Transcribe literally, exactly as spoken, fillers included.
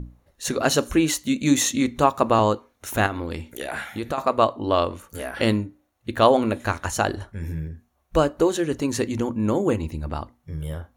So as a priest, you, you you talk about family. Yeah. You talk about love. Yeah. And ikaw ang nagkakasal. Mm-hmm. But those are the things that you don't know anything about. Yeah.